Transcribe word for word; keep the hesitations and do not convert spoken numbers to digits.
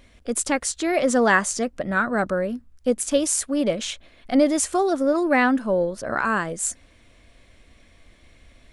Its texture is elastic but not rubbery. It tastes sweetish, and it is full of little round holes or eyes.